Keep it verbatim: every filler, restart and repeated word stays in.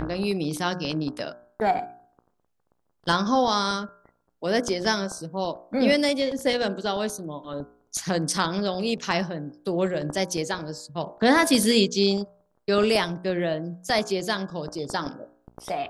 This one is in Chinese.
跟玉米是要给你的。对。然后啊，我在结账的时候，嗯、因为那间 seven 不知道为什么很常容易排很多人在结账的时候，可是他其实已经有两个人在结账口结账了。谁？